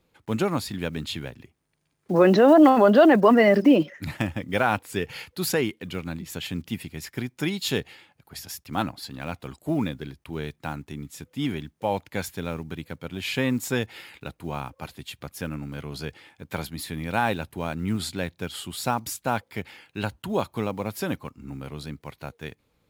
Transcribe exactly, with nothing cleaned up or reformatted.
Buongiorno Silvia Bencivelli. Buongiorno, buongiorno e buon venerdì. Grazie. Tu sei giornalista scientifica e scrittrice. Questa settimana ho segnalato alcune delle tue tante iniziative, il podcast e la rubrica per le scienze, la tua partecipazione a numerose eh, trasmissioni Rai, la tua newsletter su Substack, la tua collaborazione con numerose importate